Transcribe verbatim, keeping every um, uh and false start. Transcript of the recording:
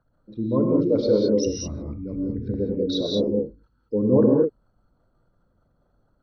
El matrimoni es va ser al meu sofà, lloc preferent del saló, on ordre